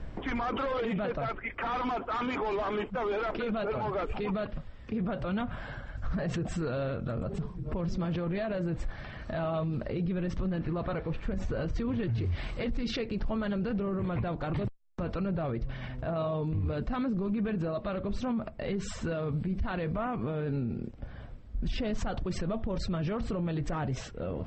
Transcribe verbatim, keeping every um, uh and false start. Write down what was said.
კი მადროვე ისეთად კი ქარმა წამიღო ლამის და ვერაფერს ვერ მოგასწრო. კი ბატონო, კი ბატონო. ესეც რაღაც ფორს მაჟორია, რაზეც იგივე რესპონდენტი ლაპარაკობს ჩვენს სიუჟეტში. ერთი შეკითხვა მანამდე დრო რომ არ დავკარგოთ ბატონო დავით. თამაზ გოგიბერძე ლაპარაკობს რომ ეს ვითარება შესატყვისება ფორს მაჟორს, რომელიც არის